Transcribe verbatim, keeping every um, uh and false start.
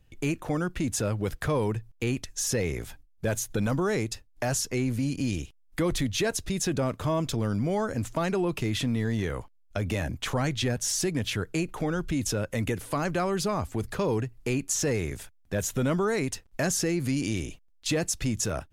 eight corner pizza with code eight save. That's the number eight, S A V E. Go to jets pizza dot com to learn more and find a location near you. Again, try Jet's signature eight corner pizza and get five dollars off with code eight save. That's the number eight, S A V E. Jet's Pizza.